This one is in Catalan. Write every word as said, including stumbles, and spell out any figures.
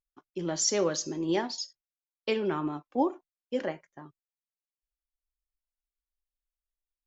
i les seues manies, era un home pur i recte.